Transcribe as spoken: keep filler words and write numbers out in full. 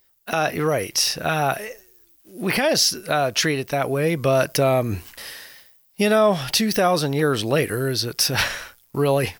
Uh, you're right. Uh, we kind of uh, treat it that way, but, um, you know, two thousand years later, is it uh, really